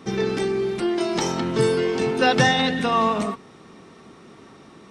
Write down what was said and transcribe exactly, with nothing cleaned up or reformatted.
แสดงตัว